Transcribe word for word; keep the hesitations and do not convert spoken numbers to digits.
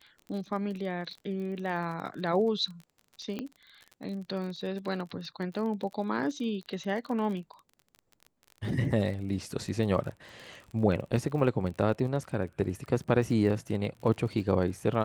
un familiar eh, la, la usa, ¿sí? Entonces, bueno, pues cuéntame un poco más y que sea económico. Listo, sí señora. Bueno, este como le comentaba tiene unas características parecidas, tiene ocho gigabytes de RAM